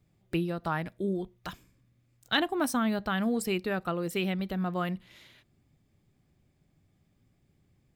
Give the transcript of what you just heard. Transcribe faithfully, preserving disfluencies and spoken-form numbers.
oppia jotain uutta. Aina kun mä saan jotain uusia työkaluja siihen, miten mä voin